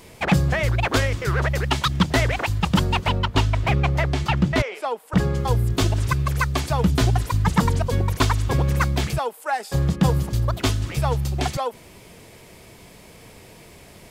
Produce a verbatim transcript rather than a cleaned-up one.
Hey, hey, hey, hey, so fresh, so so so fresh, so so so.